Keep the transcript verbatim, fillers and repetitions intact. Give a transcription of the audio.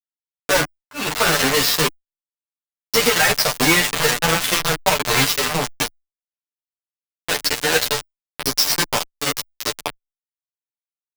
更更困难的一件事，这些来找耶稣的人，他们身上抱有一些目的。简单的说，是吃饱。